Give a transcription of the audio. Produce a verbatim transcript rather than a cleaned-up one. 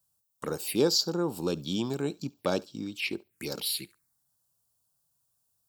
профессора Владимира Ипатьевича Персика.